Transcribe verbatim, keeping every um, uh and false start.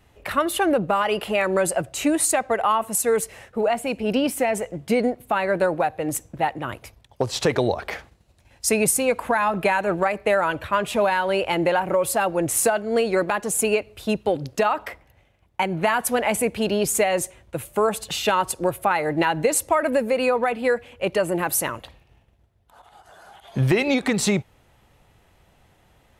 It comes from the body cameras of two separate officers who S A P D says didn't fire their weapons that night. Let's take a look. So you see a crowd gathered right there on Concho Alley and De La Rosa when suddenly you're about to see it, people duck. And that's when S A P D says the first shots were fired. Now, this part of the video right here, it doesn't have sound. Then you can see